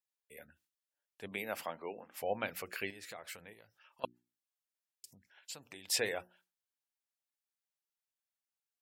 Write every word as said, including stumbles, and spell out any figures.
Det mener Frank Aaen, formand for Kritiske Aktionærer, som deltager